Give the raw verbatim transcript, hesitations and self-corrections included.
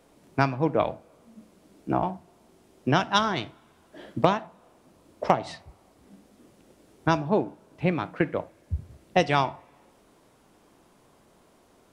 Ngam hudo. No, not I, but Christ. Ngam hu, Thema Krito. Ejo.